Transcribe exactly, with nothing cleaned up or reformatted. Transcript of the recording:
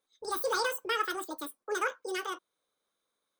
I la Steve Laeros va agafar dues fletxes, una d'or i una altra de